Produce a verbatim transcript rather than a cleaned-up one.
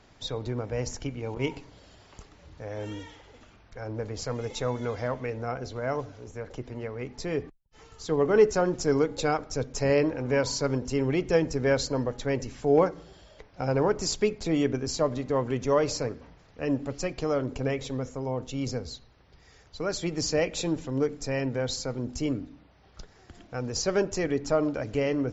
so I'll do my best to keep you awake. Um, and maybe some of the children will help me in that as well, as they're keeping you awake too. So we're going to turn to Luke chapter ten and verse seventeen. We'll read down to verse number twenty-four. And I want to speak to you about the subject of rejoicing, in particular in connection with the Lord Jesus. So let's read the section from Luke ten, verse seventeen. And the seventy returned again with